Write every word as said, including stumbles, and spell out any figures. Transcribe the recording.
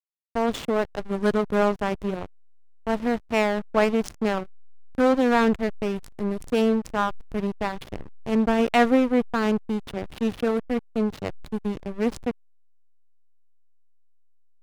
fell short of the little girl's ideal, but her hair, white as snow, curled around her face in the same soft, pretty fashion, and by every refined feature she showed her kinship to the aristocratic